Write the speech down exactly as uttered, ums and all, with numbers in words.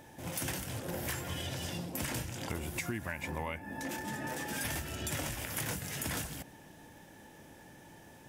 There's a tree branch in the way.